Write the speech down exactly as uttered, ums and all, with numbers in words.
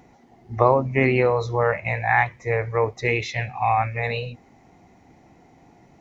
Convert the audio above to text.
Both videos were in active rotation on many